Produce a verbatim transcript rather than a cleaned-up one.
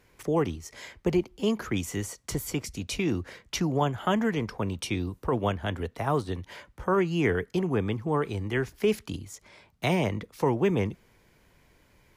forties, but it increases to sixty-two to one hundred twenty-two per one hundred thousand per year in women who are in their fifties. And for women